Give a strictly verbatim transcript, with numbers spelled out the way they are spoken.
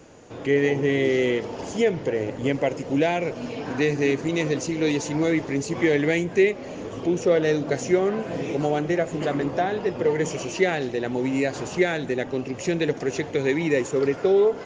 Que desde siempre, y en particular desde fines del siglo diecinueve y principio del veinte, puso a la educación como bandera fundamental del progreso social, de la movilidad social, de la construcción de los proyectos de vida y sobre todo